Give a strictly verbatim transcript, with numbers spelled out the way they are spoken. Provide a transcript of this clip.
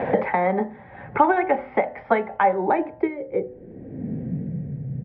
A ten, probably like a six. Like, I liked it. It